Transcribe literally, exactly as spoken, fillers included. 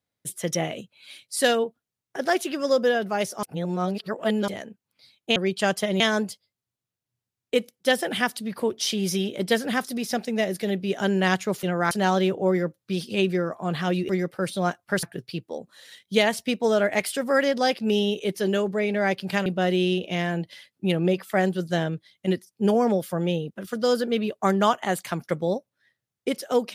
today. So I'd like to give a little bit of advice on LinkedIn and reach out to any. And it doesn't have to be, quote, cheesy. It doesn't have to be something that is going to be unnatural for your rationality or your behavior on how you or your personal person with people. Yes, people that are extroverted like me, it's a no-brainer. I can count anybody and, you know, make friends with them, and it's normal for me. But for those that maybe are not as comfortable, it's okay